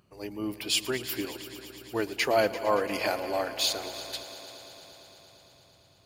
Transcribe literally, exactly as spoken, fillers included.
They moved to Springfield, where the tribe already had a large settlement.